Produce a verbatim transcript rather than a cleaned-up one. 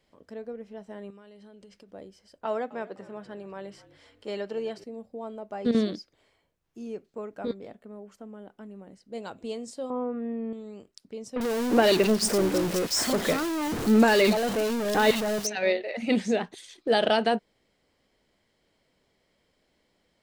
Creo que prefiero hacer animales antes que países. Ahora me apetece más animales, que el otro día estuvimos jugando a países y por cambiar, que me gustan más animales. Venga, pienso... mm, pienso yo uno. Vale, empiezas tú entonces. Ok. Vale. Ya lo tengo, ¿eh? Ay, Ya lo vamos a tengo. ver. O sea, la rata